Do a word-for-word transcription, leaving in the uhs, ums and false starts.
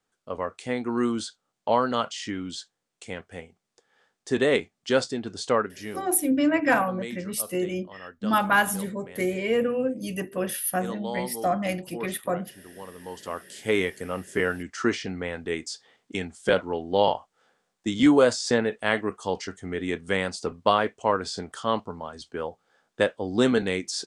of our Kangaroos Are Not Shoes campaign. Today, just into the start of June, então, assim, bem legal, né, para eles terem uma base de roteiro e depois fazer um brainstorm aí do que, que eles podem. One of the most archaic and unfair nutrition mandates in federal law. The U S Senate Agriculture Committee advanced a bipartisan compromise bill that eliminates